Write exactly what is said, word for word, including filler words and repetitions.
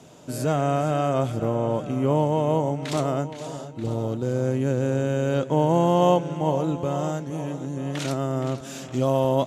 زهرایی و من لاله ام البنینم یا